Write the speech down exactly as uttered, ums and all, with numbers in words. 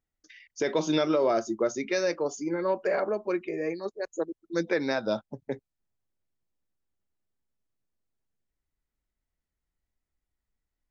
Sé cocinar lo básico, así que de cocina no te hablo porque de ahí no sé absolutamente nada.